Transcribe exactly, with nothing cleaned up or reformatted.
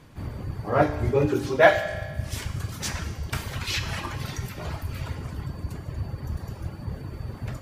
All right, we're going to do that.